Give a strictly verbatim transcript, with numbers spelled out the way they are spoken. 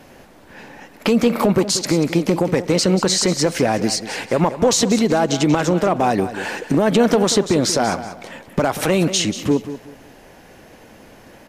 Quem tem, quem tem competência nunca se sente desafiado. É uma possibilidade de mais um trabalho. Não adianta você pensar para frente, pro,